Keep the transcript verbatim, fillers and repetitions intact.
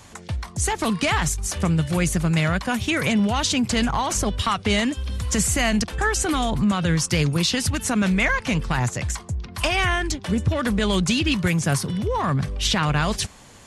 Several guests from the Voice of America here in Washington also pop in to send personal Mother's Day wishes with some American classics. And reporter Bill O'Didi brings us warm shout-outs